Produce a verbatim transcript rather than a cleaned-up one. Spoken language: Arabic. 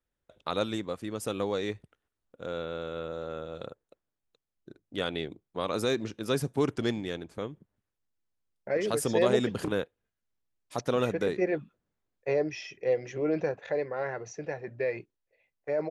على اللي يبقى فيه مثلا اللي هو ايه، آه يعني مع زي مش زي سبورت مني، يعني انت فاهم. مش ايوه حاسس بس هي الموضوع هيقلب ممكن ت... بخناق حتى لو انا مش فكره هتضايق. تقلب. هي مش هي مش بقول انت هتتخانق معاها، بس انت هتتضايق. هي